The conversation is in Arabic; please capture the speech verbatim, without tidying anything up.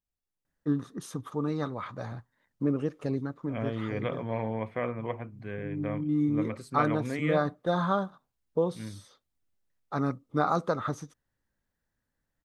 السيمفونية لوحدها، من غير كلمات، من غير اي لا، حاجة. ما هو فعلا الواحد آه، لم- لما تسمع أنا الأغنية. سمعتها. مم. بص، أنا اتنقلت، أنا حسيت